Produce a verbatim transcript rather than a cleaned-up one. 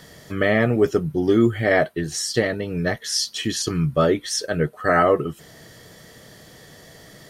A man with a blue hat is standing next to some bikes and a crowd of